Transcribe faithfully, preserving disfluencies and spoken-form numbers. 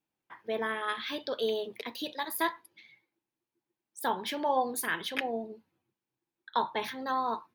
เวลาให้ตัวเองอาทิตย์ละสักสองชั่วโมงสามชั่วโมงออกไปข้างนอก